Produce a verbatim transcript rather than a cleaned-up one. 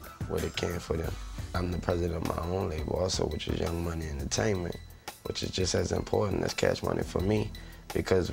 what it can for them. I'm the president of my own label also, which is Young Money Entertainment, which is just as important as Cash Money for me, because